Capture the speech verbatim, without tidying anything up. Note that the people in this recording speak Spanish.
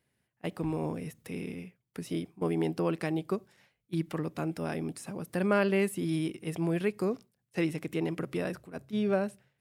hay como, este, pues sí, movimiento volcánico y por lo tanto hay muchas aguas termales y es muy rico. Se dice que tienen propiedades curativas